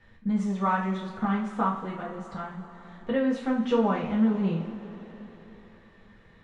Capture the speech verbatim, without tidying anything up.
Missus Rogers was crying softly by this time, but it was from joy and relief.